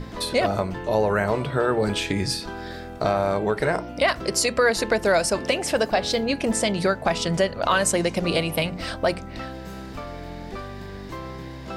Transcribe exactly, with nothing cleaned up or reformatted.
yeah. um, all around her when she's uh, working out. Yeah, it's super, super thorough. So thanks for the question. You can send your questions, and honestly, they can be anything. Like,